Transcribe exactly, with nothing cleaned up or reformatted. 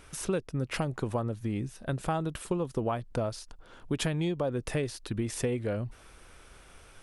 slit in the trunk of one of these, and found it full of the white dust, which I knew by the taste to be sago.